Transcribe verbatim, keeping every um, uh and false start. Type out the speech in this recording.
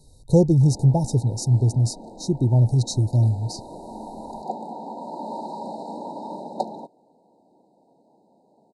Curbing his combativeness in business should be one of his chief aims.